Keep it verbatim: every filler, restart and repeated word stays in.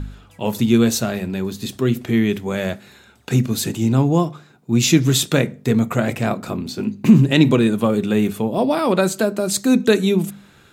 of the U S A, and there was this brief period where people said, you know what, we should respect democratic outcomes. And anybody that voted Leave thought, oh, wow, that's that, that's good that you've